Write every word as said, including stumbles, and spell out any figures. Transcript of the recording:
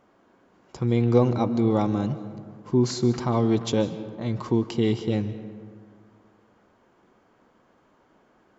Temenggong Abdul Rahman, Hu Tsu Tau Richard and Khoo Kay Hian.